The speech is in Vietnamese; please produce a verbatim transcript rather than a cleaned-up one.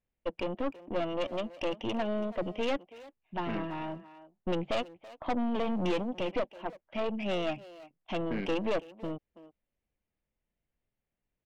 được kiến thức, rèn luyện những cái kỹ năng cần thiết, và mình sẽ không lên biến cái việc học thêm hè thành cái việc